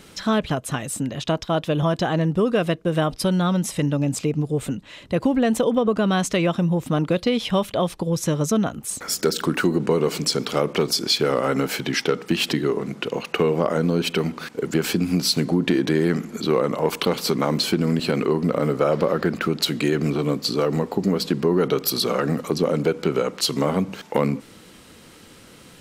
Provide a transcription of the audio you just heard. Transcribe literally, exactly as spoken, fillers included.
Trahlplatz heißen. Der Stadtrat will heute einen Bürgerwettbewerb zur Namensfindung ins Leben rufen. Der Koblenzer Oberbürgermeister Joachim Hofmann-Göttich hofft auf große Resonanz. Das Kulturgebäude auf dem Zentralplatz ist ja eine für die Stadt wichtige und auch teure Einrichtung. Wir finden es eine gute Idee, so einen Auftrag zur Namensfindung nicht an irgendeine Werbeagentur zu geben, sondern zu sagen, mal gucken, was die Bürger dazu sagen, also einen Wettbewerb zu machen. Und